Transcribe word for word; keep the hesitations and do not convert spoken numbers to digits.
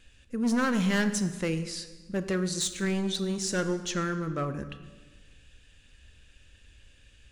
It was not a handsome face, but there was a strangely subtle charm about it.